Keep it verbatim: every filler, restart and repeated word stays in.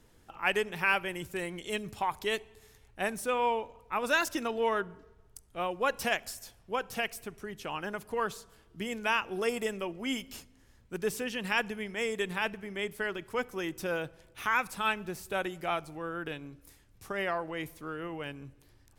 I didn't have anything in pocket. And so I was asking the Lord, uh, what text, what text to preach on. And of course, being that late in the week, the decision had to be made and had to be made fairly quickly to have time to study God's word and pray our way through. And